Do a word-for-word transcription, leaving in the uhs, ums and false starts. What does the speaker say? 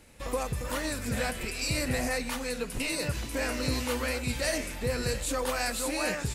Fuck friends, cause at the end they have you in the pen. Family in the rainy day, they'll let your ass in.